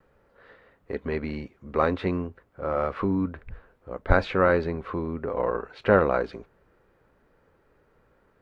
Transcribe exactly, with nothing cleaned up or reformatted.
It may be blanching uh, food, or pasteurizing food, or sterilizing.